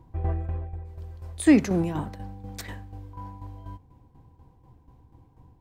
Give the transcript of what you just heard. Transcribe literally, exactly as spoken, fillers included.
最重要的，